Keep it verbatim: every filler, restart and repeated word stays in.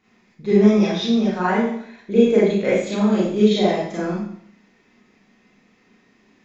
De manière générale, l'état du patient est déjà atteint